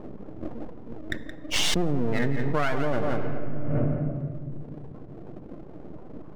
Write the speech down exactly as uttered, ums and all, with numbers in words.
新年快乐！